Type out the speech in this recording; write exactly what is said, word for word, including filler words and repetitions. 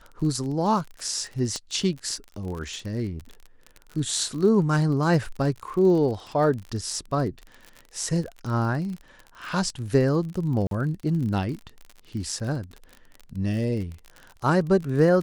whose locks his cheeks o'ershade, who slew my life by cruel hard despite. Said I, hast veiled the morn in night? He said, Nay, I but veiled